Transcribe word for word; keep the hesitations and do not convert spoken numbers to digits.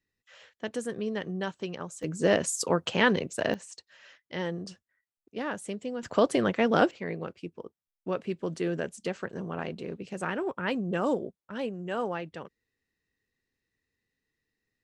That doesn't mean that nothing else exists or can exist. And yeah, same thing with quilting. Like I love hearing what people what people do that's different than what I do because I don't I know, I know I don't